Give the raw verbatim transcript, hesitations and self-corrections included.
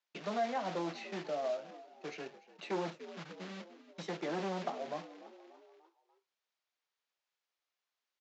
东南亚都去的，就是去过一些别的这种岛吗？